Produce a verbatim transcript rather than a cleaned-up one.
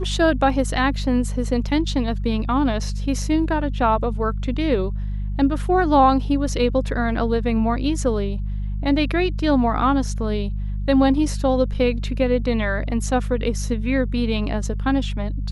showed by his actions his intention of being honest, he soon got a job of work to do, and before long he was able to earn a living more easily, and a great deal more honestly, than when he stole the pig to get a dinner and suffered a severe beating as a punishment.